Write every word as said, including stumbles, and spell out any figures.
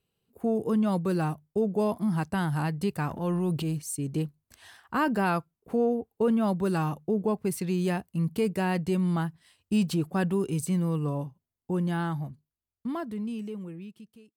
kwụ onye ọbụla ụgwọ nhatanha dịka ọrụ oge si dị. A ga-akwụ onye ọbụla ụgwọ kwesịrị ya nke ga-adị mma iji kwado ezinụlọ onye ahụ. Mmadụ niile nwere ikike